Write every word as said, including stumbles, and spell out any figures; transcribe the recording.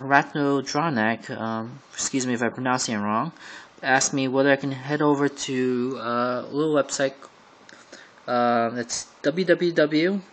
Arachnodronek, um, excuse me if I pronounce it wrong, asked me whether I can head over to uh, a little website. Uh, it's w w w